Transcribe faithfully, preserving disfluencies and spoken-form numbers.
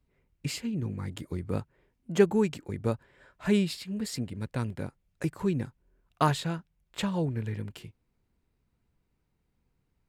ꯏꯁꯩ-ꯅꯣꯡꯃꯥꯏꯒꯤ ꯑꯣꯏꯕ, ꯖꯒꯣꯏꯒꯤ ꯑꯣꯏꯕ ꯍꯩꯁꯤꯡꯕꯁꯤꯡꯒꯤ ꯃꯇꯥꯡꯗ ꯑꯩꯈꯣꯏꯅ ꯑꯥꯁꯥ ꯆꯥꯎꯅ ꯂꯩꯔꯝꯈꯤ꯫